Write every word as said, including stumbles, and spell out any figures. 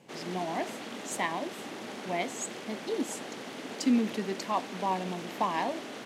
north, south, west, and east. To move to the top bottom of the file,